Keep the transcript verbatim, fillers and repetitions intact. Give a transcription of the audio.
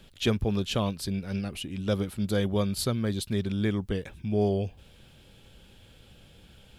jump on the chance and, and absolutely love it from day one. Some may just need a little bit more